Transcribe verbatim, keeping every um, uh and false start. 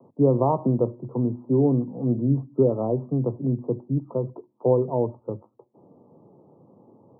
Wir erwarten, dass die Kommission, um dies zu erreichen, das Initiativrecht voll ausschöpft.